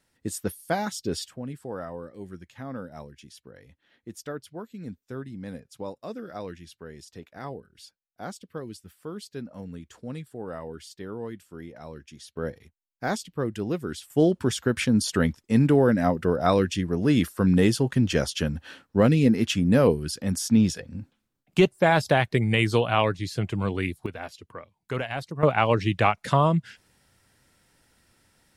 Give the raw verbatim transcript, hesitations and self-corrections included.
It's the fastest twenty-four hour over-the-counter allergy spray. It starts working in thirty minutes, while other allergy sprays take hours. Astepro is the first and only twenty-four hour steroid-free allergy spray. Astepro delivers full prescription-strength indoor and outdoor allergy relief from nasal congestion, runny and itchy nose, and sneezing. Get fast-acting nasal allergy symptom relief with Astepro. Go to astepro allergy dot com.